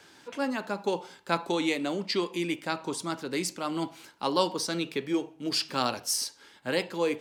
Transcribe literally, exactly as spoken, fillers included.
Klanja kako, kako je naučio ili kako smatra da je ispravno. Allahov poslanik je bio muškarac. Rekao je